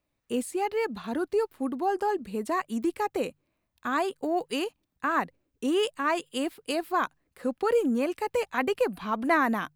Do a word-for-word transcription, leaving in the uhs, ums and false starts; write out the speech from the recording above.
Asiad ᱨᱮ ᱵᱷᱟᱨᱚᱛᱤᱭᱚ football ᱫᱚᱞ ᱵᱷᱮᱡᱟ ᱤᱫᱤ ᱠᱟᱛᱮ ᱟᱭ ᱳ ᱮ ᱟᱨ ᱮ ᱟᱭ ᱮᱯᱷ ᱮᱯᱷ ᱟᱜ ᱠᱷᱟᱹᱯᱟᱹᱨᱤ ᱧᱮᱞ ᱠᱟᱛᱮ ᱟᱹᱰᱤᱜᱮ ᱵᱷᱟᱵᱱᱟ ᱟᱱᱟᱜ ᱾